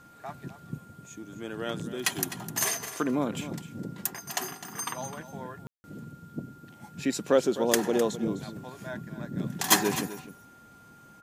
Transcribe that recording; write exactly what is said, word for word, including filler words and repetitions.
Shoot as many rounds as they shoot. Pretty much. Pretty much. All the way forward. She suppresses while everybody else moves. Now pull it back and let go. Position.